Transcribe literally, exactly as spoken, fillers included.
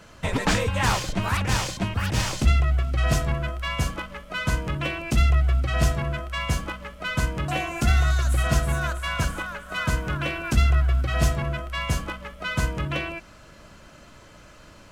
And the day out, right out.